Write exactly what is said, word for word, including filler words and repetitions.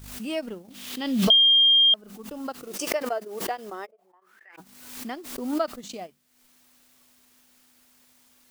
ದೇವ್ರು ನನ್ನ ಅವ್ರ ಕುಟುಂಬಕ್ಕೆ ರುಚಿಕರವಾದ ಊಟ ಮಾಡಿದ ನಂತರ ನಂಗೆ ತುಂಬಾ ಖುಷಿ ಆಯ್ತು.